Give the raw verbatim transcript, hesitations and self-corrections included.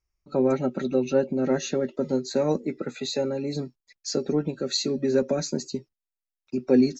Важно продолжать наращивать потенциал и профессионализм сотрудников сил безопасности и полиции.